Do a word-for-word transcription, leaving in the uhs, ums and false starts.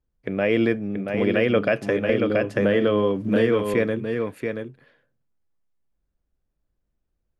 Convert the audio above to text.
Que nadie le, Que nadie como que le, nadie lo cacha como y que nadie nadie lo lo, cacha y nadie nadie lo, nadie nadie lo, confía en él. nadie confía en él.